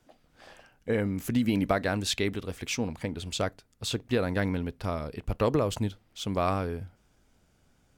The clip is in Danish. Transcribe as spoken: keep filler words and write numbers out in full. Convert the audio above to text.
Øhm, fordi vi egentlig bare gerne vil skabe lidt refleksion omkring det, som sagt. Og så bliver der en gang imellem et par, et par dobbeltafsnit, som var øh,